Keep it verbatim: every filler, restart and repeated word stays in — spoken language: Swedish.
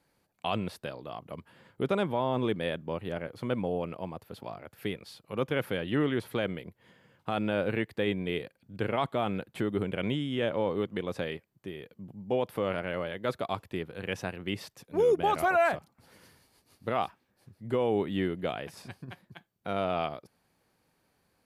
anställd av dem, utan en vanlig medborgare som är mån om att försvaret finns. Och då träffade jag Julius Fleming. Han ryckte in i Drakan tjugohundranio och utbildade sig till båtförare och är ganska aktiv reservist. Woo, båtförare! Också. Bra. Go you guys. uh,